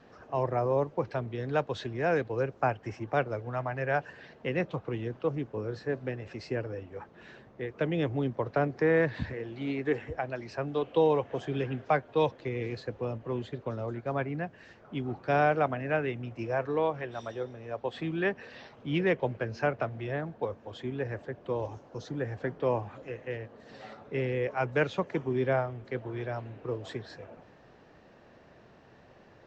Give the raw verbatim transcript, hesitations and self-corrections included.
ahorrador, pues también la posibilidad de poder participar de alguna manera en estos proyectos y poderse beneficiar de ellos. Eh, también es muy importante el ir analizando todos los posibles impactos que se puedan producir con la eólica marina y buscar la manera de mitigarlos en la mayor medida posible y de compensar también pues, posibles efectos, posibles efectos eh, eh, eh, adversos que pudieran, que pudieran producirse.